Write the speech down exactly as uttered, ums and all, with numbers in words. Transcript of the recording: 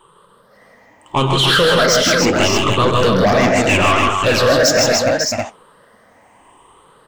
On this show, I speak with you about the life and art as well as